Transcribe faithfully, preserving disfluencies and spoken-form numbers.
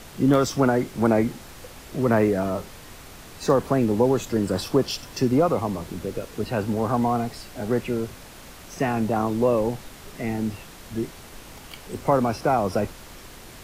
You notice when I when I when I uh, started playing the lower strings, I switched to the other humbucking pickup, which has more harmonics, a richer sound down low, and the part of my style is I